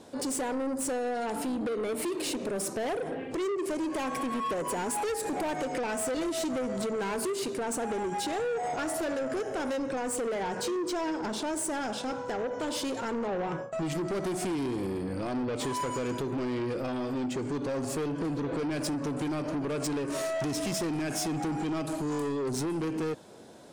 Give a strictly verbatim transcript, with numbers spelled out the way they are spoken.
Ce se anunță a fi benefic și prosper prin diferite activități. Astăzi, cu toate clasele și de gimnaziu și clasa de liceu, astfel încât avem clasele a cincea, a șasea, a șaptea, a opta și a noua. Nici nu poate fi anul acesta care tocmai a început altfel, pentru că ne-ați întâmpinat cu brațele deschise, ne-ați întâmpinat cu zâmbete.